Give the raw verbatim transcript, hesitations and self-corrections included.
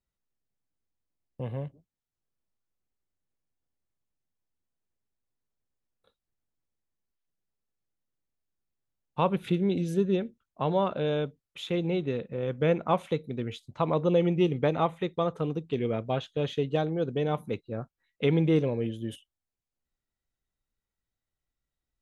Hı hı. Abi filmi izledim ama e, şey neydi? E, Ben Affleck mi demiştin? Tam adına emin değilim. Ben Affleck bana tanıdık geliyor. Ben. Başka şey gelmiyordu. Ben Affleck ya. Emin değilim ama yüzde yüz.